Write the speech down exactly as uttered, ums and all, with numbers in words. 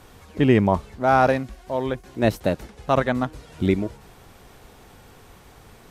Ilma. Väärin. Olli. Nesteet. Tarkenna. Limu.